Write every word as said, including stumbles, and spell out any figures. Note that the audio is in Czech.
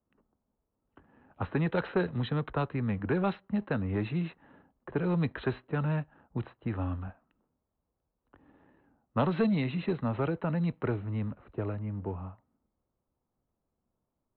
A stejně tak se můžeme ptát i my, kde je vlastně ten Ježíš, kterého my křesťané uctíváme. Narození Ježíše z Nazareta není prvním vtělením Boha.